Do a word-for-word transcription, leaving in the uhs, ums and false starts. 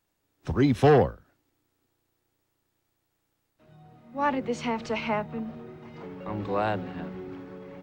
three four. Why did this have to happen? I'm glad it happened.